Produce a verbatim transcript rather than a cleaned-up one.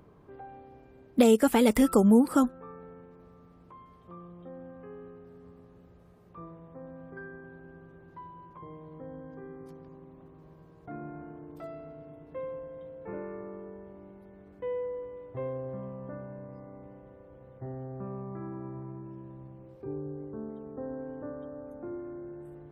Đây có phải là thứ cậu muốn không?